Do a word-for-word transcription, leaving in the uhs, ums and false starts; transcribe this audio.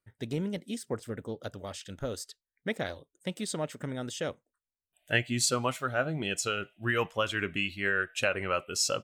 the gaming and esports vertical at the Washington Post. Mikhail, thank you so much for coming on the show. Thank you so much for having me. It's a real pleasure to be here chatting about this subject.